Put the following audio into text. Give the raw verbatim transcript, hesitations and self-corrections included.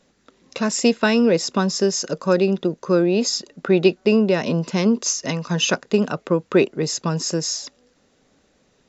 classifying responses according to queries, predicting their intents and constructing appropriate responses.